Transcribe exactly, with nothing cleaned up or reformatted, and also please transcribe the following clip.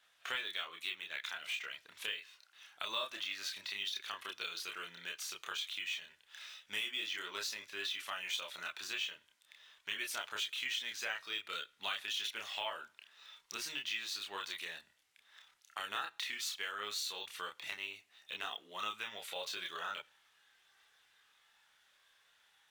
Pray that God would give me that kind of strength and faith. I love that Jesus continues to comfort those that are in the midst of persecution. Maybe as you are listening to this, you find yourself in that position. Maybe it's not persecution exactly, but life has just been hard. Listen to Jesus' words again. Are not two sparrows sold for a penny, and not one of them will fall to the ground?